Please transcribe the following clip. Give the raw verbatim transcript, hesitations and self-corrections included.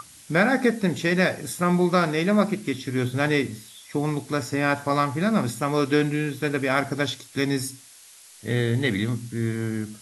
Merak ettim şeyle İstanbul'da neyle vakit geçiriyorsun? Hani çoğunlukla seyahat falan filan ama İstanbul'a döndüğünüzde de bir arkadaş kitleniz e, ne bileyim